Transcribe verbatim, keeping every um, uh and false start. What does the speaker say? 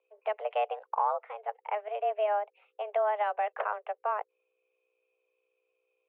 duplicating all kinds of everyday wear into a rubber counterpart.